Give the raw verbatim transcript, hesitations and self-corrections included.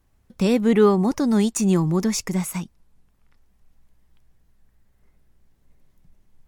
テーブルを元の位置にお戻しください。